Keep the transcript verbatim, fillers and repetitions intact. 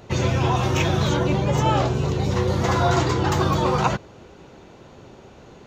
Sakit kasi.